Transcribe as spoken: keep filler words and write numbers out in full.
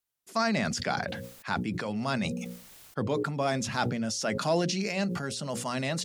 finance guide, Happy Go Money. Her book combines happiness psychology and personal finance